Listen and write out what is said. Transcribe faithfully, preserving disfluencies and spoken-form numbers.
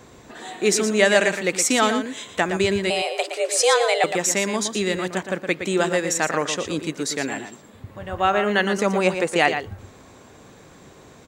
Es un día de reflexión, también de descripción de lo que hacemos y de nuestras perspectivas de desarrollo institucional. Bueno, va a haber un anuncio muy especial.